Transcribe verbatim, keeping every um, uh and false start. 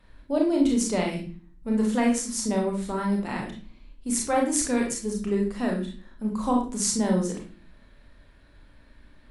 One winter's day, when the flakes of snow were flying about, he spread the skirts of his blue coat and caught the snow as it